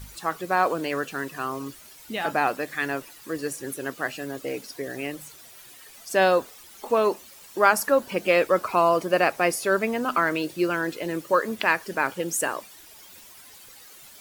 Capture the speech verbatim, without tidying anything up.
talked about when they returned home yeah. about the kind of resistance and oppression that they experienced. So, quote, Roscoe Pickett recalled that by serving in the Army, he learned an important fact about himself.